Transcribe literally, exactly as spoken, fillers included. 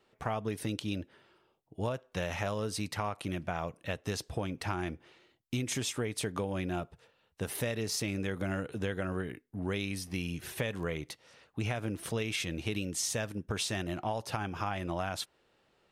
probably thinking, what the hell is he talking about at this point in time? Interest rates are going up. The Fed is saying they're going to they're going to re- raise the Fed rate. We have inflation hitting seven percent, an all-time high in the last